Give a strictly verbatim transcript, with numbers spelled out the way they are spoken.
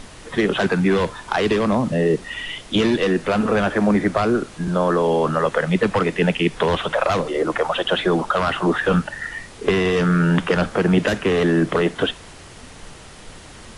Sí, o sea, el tendido aéreo, ¿no? Eh, y el, el plan de ordenación municipal no lo, no lo permite porque tiene que ir todo soterrado, y lo que hemos hecho ha sido buscar una solución eh, que nos permita que el proyecto